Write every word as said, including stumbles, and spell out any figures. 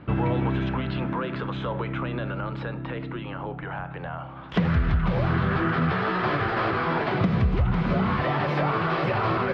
The world was the screeching brakes of a subway train and an unsent text reading, "I hope you're happy now."